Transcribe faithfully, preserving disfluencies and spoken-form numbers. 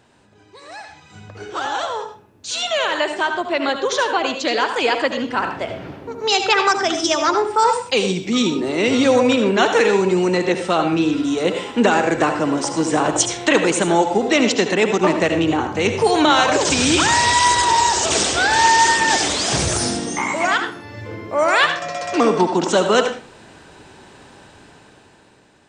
Cine a lăsat-o pe mătușa Varicela să iasă din carte? Mi-e teamă că eu am fost. Ei bine, e o minunată reuniune de familie, dar dacă mă scuzați, trebuie să mă ocup de niște treburi neterminate, cum ar fi... Mă bucur să văd